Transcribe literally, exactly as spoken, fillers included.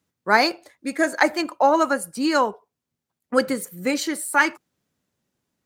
right? Because I think all of us deal with this vicious cycle